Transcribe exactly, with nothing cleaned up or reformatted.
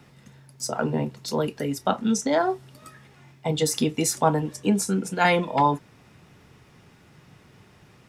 So I'm going to delete these buttons now and just give this one an instance name of